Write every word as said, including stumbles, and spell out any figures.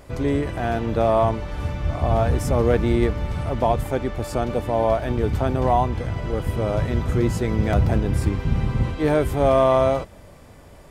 And um, uh, it's already about thirty percent of our annual turnaround with uh, increasing uh, tendency. We have uh,